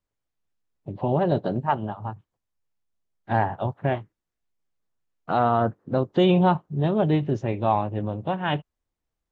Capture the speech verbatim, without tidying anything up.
Thành phố hay là tỉnh thành nào ha? À, ok. Ờ, đầu tiên ha, nếu mà đi từ Sài Gòn thì mình có hai